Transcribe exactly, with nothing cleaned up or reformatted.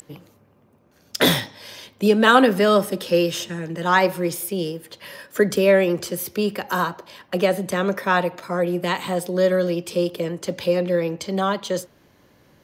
The amount of vilification that I've received for daring to speak up against a Democratic Party that has literally taken to pandering to not just